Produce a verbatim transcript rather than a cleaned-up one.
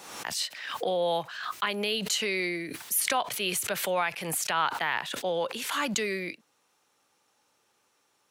that, or I need to stop this before I can start that, or if I do